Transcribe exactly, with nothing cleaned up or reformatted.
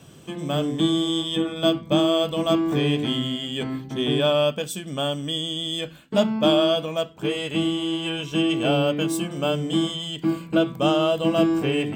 Mamie, là-bas dans la prairie, j'ai aperçu mamie. Là-bas dans la prairie, j'ai aperçu mamie. Là-bas dans la prairie.